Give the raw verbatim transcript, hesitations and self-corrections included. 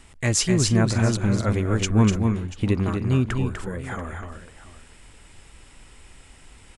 As he was now the husband of a rich woman, he did not need to work very hard.